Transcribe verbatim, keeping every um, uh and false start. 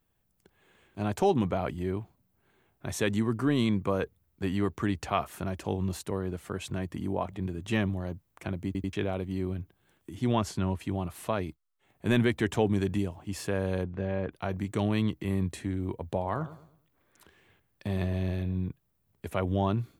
And I told him about you. I said you were green, but that you were pretty tough. And I told him the story of the first night that you walked into the gym where I kind of beat the shit out of you. And he wants to know if you want to fight. And then Victor told me the deal. He said that I'd be going into a bar, and if I won,